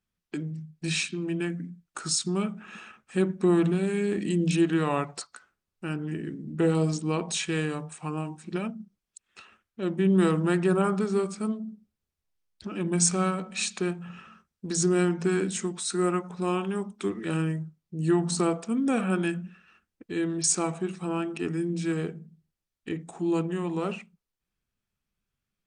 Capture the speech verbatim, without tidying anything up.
Dişil mine kısmı hep böyle inceliyor artık. Yani beyazlat, şey yap falan filan. Ya bilmiyorum. Ben genelde zaten e, mesela işte bizim evde çok sigara kullanan yoktur. Yani yok zaten de hani e, misafir falan gelince e, kullanıyorlar.